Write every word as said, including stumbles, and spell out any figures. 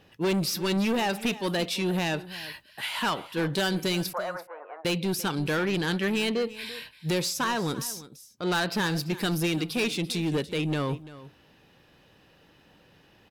When when you have people that you have helped or done things for everything, they do something dirty and underhanded, their silence a lot of times becomes the indication to you that they know